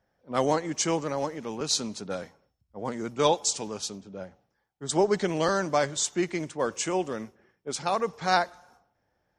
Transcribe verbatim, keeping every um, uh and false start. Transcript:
And I want you children, I want you to listen today. I want you adults to listen today. Because what we can learn by speaking to our children is how to pack